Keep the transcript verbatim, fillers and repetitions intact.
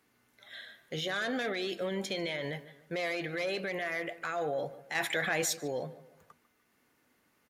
Jean-Marie Untinen married Ray Bernard Auel after high school.